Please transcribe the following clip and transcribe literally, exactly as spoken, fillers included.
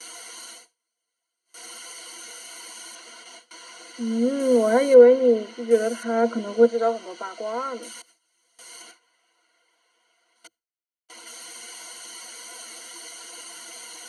嗯，我还以为你就觉得他可能会知道很多八卦呢。